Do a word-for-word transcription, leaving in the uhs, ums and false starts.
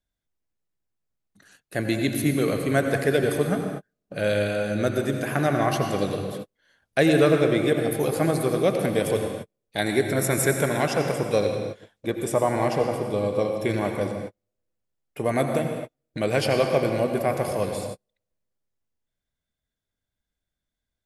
كان بيجيب فيه بيبقى في ماده كده بياخدها، آه، الماده دي امتحانها من عشر درجات، اي درجه بيجيبها فوق الخمس درجات كان بياخدها. يعني جبت مثلا ستة من عشرة تاخد درجه، جبت سبعة من عشرة تاخد درجتين، وهكذا. تبقى ماده ملهاش علاقه بالمواد بتاعتك خالص.